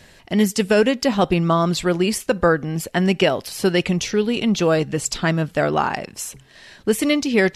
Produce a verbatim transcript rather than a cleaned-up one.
and is devoted to helping moms release the burdens and the guilt so they can truly enjoy this time of their lives. Listen in to hear